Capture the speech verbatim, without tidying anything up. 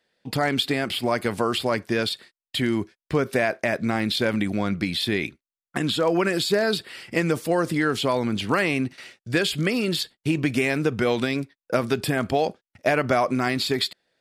timestamps like a verse like this to put that at nine seventy-one B C. And so when it says in the fourth year of Solomon's reign, this means he began the building of the temple at about nine sixty